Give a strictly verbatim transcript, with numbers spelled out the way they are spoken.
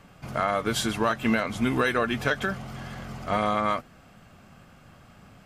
Uh, this is Rocky Mountain's new radar detector. Uh,